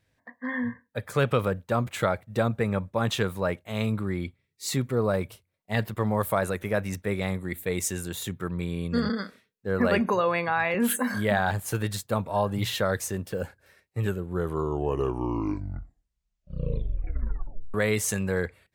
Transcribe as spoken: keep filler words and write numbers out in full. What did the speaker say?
a clip of a dump truck dumping a bunch of like angry, super like anthropomorphized, like they got these big angry faces. They're super mean. Mm-hmm. And they're like, like glowing eyes. Yeah, so they just dump all these sharks into into the river or whatever. Race, and they're